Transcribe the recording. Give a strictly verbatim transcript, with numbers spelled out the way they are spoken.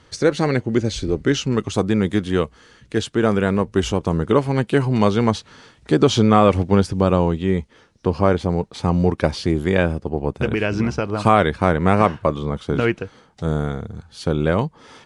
Στρέψαμε την εκπομπή, θα σας ειδοποιήσουμε, με Κωνσταντίνο Κίτζιο και Σπύρο Ανδριανό πίσω από τα μικρόφωνα και έχουμε μαζί μας και τον συνάδελφο που είναι στην παραγωγή, το Χάρη Σαμου... Σαμουρκασίδη, δεν θα το πω ποτέ. Δεν πειράζει, είναι Σαρδάμ. Χάρη, Χάρη, με αγάπη πάντως να ξέρεις. Ε, σε λέω.